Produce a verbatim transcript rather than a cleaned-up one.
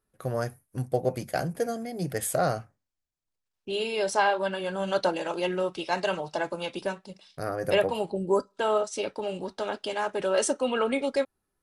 como es un poco picante también y pesada. Sí, o sea, bueno, yo no, no tolero bien lo picante, no me gusta la comida picante. Ah, a mí Pero es como tampoco. que un gusto, sí, es como un gusto más que nada, pero eso es como lo único que